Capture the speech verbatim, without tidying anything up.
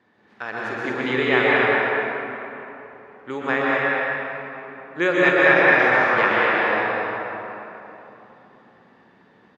อ่านหนังสือพิมพ์วันนี้หรือยังรู้ไหมเรื่องนั้นใหญ่